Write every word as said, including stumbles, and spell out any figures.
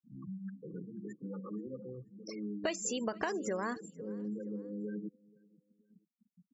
Спасибо, как дела?